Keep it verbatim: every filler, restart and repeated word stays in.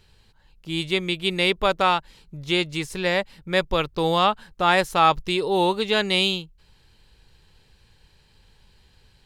की जे मिगी नेईं पता जे जिसलै में परतोआं तां एह् साबती होग जां नेईं।